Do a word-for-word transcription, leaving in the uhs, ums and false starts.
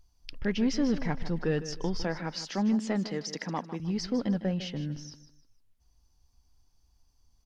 Producers of capital goods also have strong incentives to come up with useful innovations.